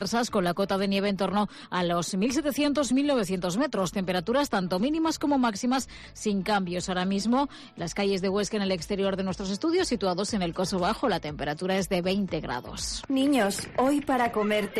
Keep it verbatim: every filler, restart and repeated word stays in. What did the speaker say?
con la cota de nieve en torno a los mil setecientos a mil novecientos metros. Temperaturas tanto mínimas como máximas sin cambios. Ahora mismo, las calles de Huesca en el exterior de nuestros estudios, situados en el Coso Bajo, la temperatura es de veinte grados. Niños, hoy para comer